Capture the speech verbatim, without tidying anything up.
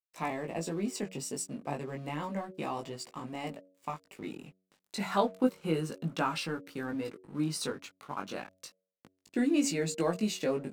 hired as a research assistant by the renowned archaeologist Ahmed Fakhri to help with his Dashur Pyramid research project. During these years, Dorothy showed